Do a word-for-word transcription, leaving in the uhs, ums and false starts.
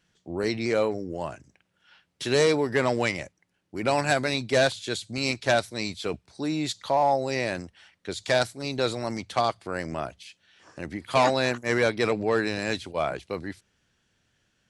Radio One. Today we're going to wing it. We don't have any guests, just me and Kathleen. So please call in because Kathleen doesn't let me talk very much. And if you call in, maybe I'll get a word in edgewise. But before